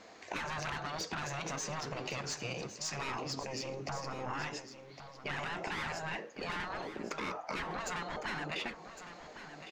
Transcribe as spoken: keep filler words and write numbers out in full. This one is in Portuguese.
às vezes ela dá uns presentes assim, uns brinquedos que, sei lá, os coisinhos tá usando mais. E aí ela traz, né? E ela, algumas ela não tá, né? Deixa,